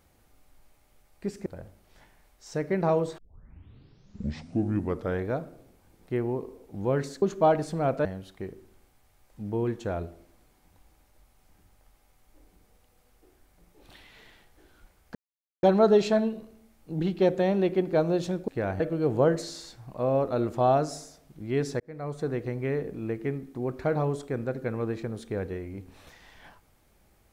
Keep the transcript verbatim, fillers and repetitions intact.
किसके है? Second house उसको भी बताएगा कि वो वर्ड्स, कुछ पार्ट इसमें आता है उसके बोलचाल। कन्वर्सेशन भी कहते हैं, लेकिन कन्वर्सेशन क्या है, क्योंकि वर्ड्स और अल्फाज ये सेकंड हाउस से देखेंगे, लेकिन वो थर्ड हाउस के अंदर कन्वर्सेशन उसकी आ जाएगी।